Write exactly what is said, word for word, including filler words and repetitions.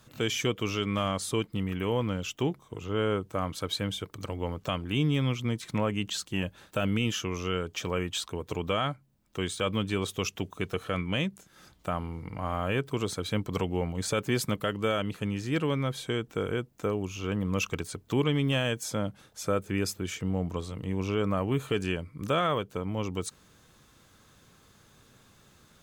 Это счет уже на сотни, миллионы штук, уже там совсем все по-другому. Там линии нужны технологические, там меньше уже человеческого труда. То есть одно дело сто штук – это handmade, там, а это уже совсем по-другому. И, соответственно, когда механизировано все это, это уже немножко рецептура меняется соответствующим образом. И уже на выходе, да, это может быть...